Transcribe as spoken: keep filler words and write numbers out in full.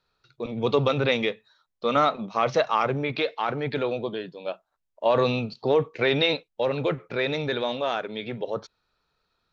उन वो तो बंद रहेंगे। तो ना बाहर से आर्मी के आर्मी के लोगों को भेज दूंगा, और उनको ट्रेनिंग और उनको ट्रेनिंग दिलवाऊंगा आर्मी की बहुत।